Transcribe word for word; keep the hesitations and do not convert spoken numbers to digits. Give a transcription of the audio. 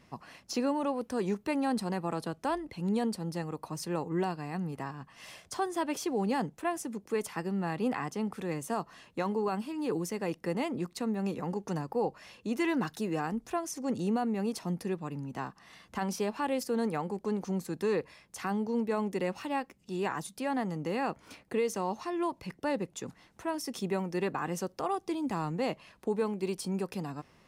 지금으로부터 육백 년 전에 벌어졌던 백년 전쟁으로 거슬러 올라가야 합니다. 천사백십오 년 프랑스 북부의 작은 마을인 아젠크루에서 영국왕 헨리 오 세가 이끄는 육천 명의 영국군하고 이들을 막기 위한 프랑스군 이만 명이 전투를 벌입니다. 당시에 활을 쏘는 영국군 궁수들, 장궁병들의 활약이 아주 뛰어났는데요. 그래서 활로 백발백중 프랑스 기병들을 말에서 떨어뜨린 다음에 보병들이 진격해 나가